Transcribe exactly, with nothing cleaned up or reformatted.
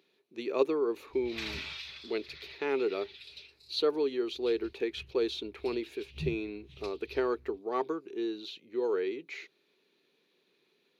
The other of whom went to Canada several years later, takes place in twenty fifteen. Uh, the character Robert is your age.